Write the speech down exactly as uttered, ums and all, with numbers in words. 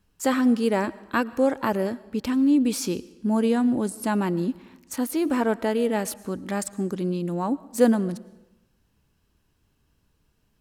जाहांगीरआ आकबर आरो बिथांनि बिसि मरियम उज जामानी, सासे भारतारि राजपुत राजखुंग्रिनि न'आव जोनोम मोन।